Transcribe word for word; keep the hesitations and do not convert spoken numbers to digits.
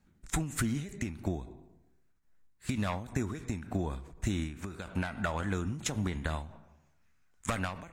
phung phí hết tiền của. Khi nó tiêu hết tiền của thì vừa gặp nạn đói lớn trong miền đó, và nó bắt